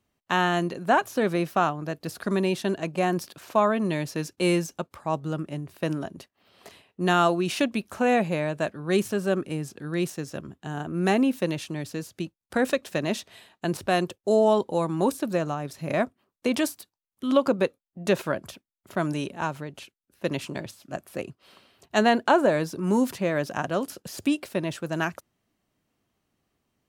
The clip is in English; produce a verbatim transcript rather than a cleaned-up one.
And that survey found that discrimination against foreign nurses is a problem in Finland. Now, we should be clear here that racism is racism. Uh, many Finnish nurses speak perfect Finnish and spent all or most of their lives here. They just look a bit different from the average Finnish nurse, let's say. And then others moved here as adults, speak Finnish with an accent.